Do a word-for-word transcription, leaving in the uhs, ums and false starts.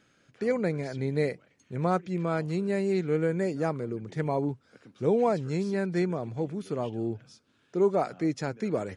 တရုတ်နိုင်ငံအနေနဲ့မြန်မာပြည်မှာငြိမ်းချမ်းရေးလွယ်လွယ်နဲ့ရမယ်လို့မထင်ပါဘူး။လုံးဝငြိမ်းချမ်းသေးမှာမဟုတ်ဘူးဆိုတာကိုသူတို့ကအသေးချာသိပါတယ်